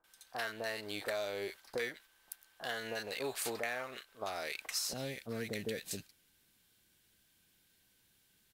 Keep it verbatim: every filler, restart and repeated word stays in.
and then you go boom, and then it will fall down like so. I'm only going to do it for